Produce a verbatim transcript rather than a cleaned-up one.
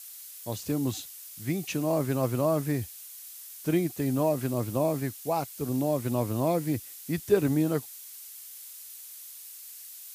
Nós temos vinte e nove noventa e nove, trinta e nove noventa e nove, quarenta e nove noventa e nove e termina